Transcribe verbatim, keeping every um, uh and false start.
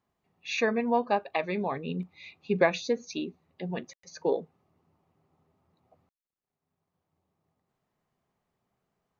Sherman woke up every morning, he brushed his teeth, and went to school.